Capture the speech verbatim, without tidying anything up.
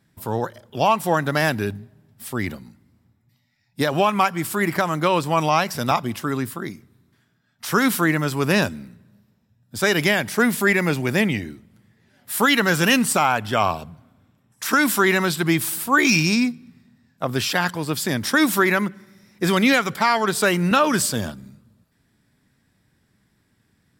for longed for and demanded freedom. Yet one might be free to come and go as one likes and not be truly free. True freedom is within. Say it again. True freedom is within you. Freedom is an inside job. True freedom is to be free of the shackles of sin. True freedom is when you have the power to say no to sin.